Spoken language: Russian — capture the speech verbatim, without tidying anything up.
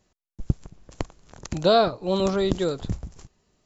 Да, он уже идет.